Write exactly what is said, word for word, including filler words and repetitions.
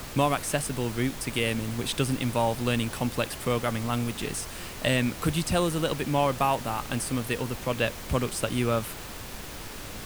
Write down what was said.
more accessible route to gaming, which doesn't involve learning complex programming languages. Um, could you tell us a little bit more about that and some of the other product products that you have